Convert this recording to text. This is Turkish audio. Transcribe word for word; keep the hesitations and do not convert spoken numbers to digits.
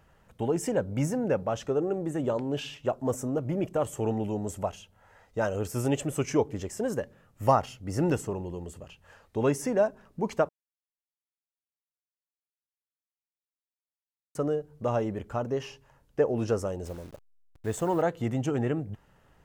Dolayısıyla bizim de başkalarının bize yanlış yapmasında bir miktar sorumluluğumuz var. Yani hırsızın hiç mi suçu yok diyeceksiniz de var. Bizim de sorumluluğumuz var. Dolayısıyla bu kitap insanı daha iyi bir kardeş de olacağız aynı zamanda. Ve son olarak yedinci önerim